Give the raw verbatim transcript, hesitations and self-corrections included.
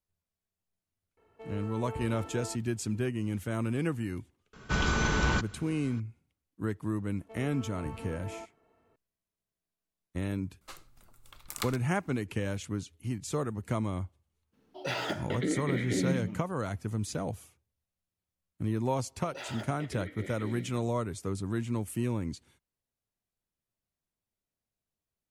And we're lucky enough, Jesse did some digging and found an interview between Rick Rubin and Johnny Cash. And what had happened at Cash was he'd sort of become a, well, let's sort of just say a cover act of himself. And he had lost touch and contact with that original artist, those original feelings,